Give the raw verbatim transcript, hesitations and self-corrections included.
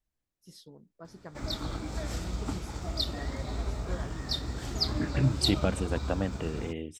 Sí, son básicamente. Sí, parce, exactamente. Es,